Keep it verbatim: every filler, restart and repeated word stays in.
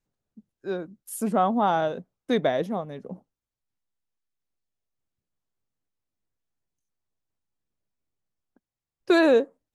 呃四川话对白上那种。对